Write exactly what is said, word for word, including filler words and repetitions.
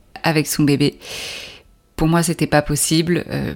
avec son bébé. Pour moi, c'était pas possible. Euh,